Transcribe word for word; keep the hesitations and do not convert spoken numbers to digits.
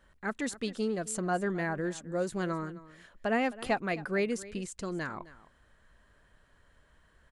After speaking of some other matters, Rose went on, "But I have kept my greatest peace till now.